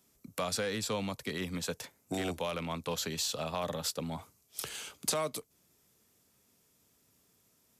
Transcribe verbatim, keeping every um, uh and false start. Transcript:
pääsee isommatkin ihmiset mm. kilpailemaan tosissaan ja harrastamaan. Mutta sä oot